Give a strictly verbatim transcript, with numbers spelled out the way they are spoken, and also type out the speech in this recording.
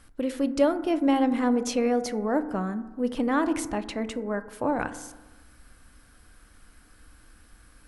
But if we don't give Madame How material to work on, we cannot expect her to work for us.